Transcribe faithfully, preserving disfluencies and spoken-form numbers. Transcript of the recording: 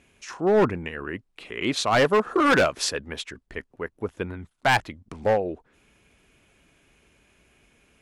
"Extraordinary case I ever heard of," said Mister Pickwick with an emphatic blow.